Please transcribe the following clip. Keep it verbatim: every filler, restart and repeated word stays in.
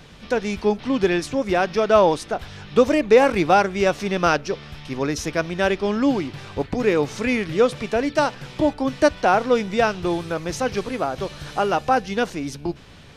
di concludere il suo viaggio ad Aosta, dovrebbe arrivarvi a fine maggio. Chi volesse camminare con lui oppure offrirgli ospitalità può contattarlo inviando un messaggio privato alla pagina Facebook